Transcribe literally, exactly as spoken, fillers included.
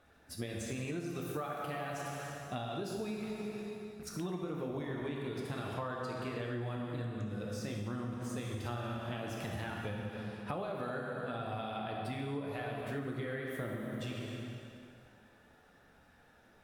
It's Mancini. This is the Frotcast. Uh, this week, it's a little bit of a weird week. It was kind of hard to get everyone in the same room at the same time, as can happen. However, uh, I do have Drew McGarry from G